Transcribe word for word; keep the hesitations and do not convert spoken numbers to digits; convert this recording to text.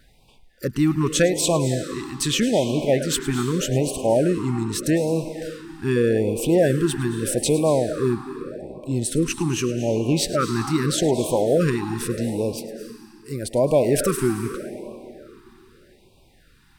at det er jo et notat, som tilsyneladende ikke rigtig spiller nogen som helst rolle i ministeriet. Øh, flere embedsmænd fortæller øh, i Instrukskommissionen og i Rigsretten, at de anså det for overhalet, fordi at Inger Støjberg efterfølgende